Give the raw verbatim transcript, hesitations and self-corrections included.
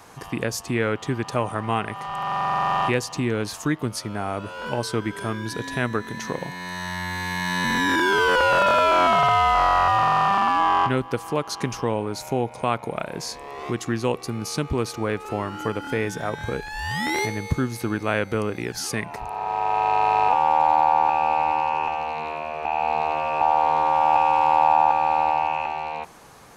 the S T O to the telharmonic. The S T O's frequency knob also becomes a timbre control. Note the flux control is full clockwise, which results in the simplest waveform for the phase output and improves the reliability of sync.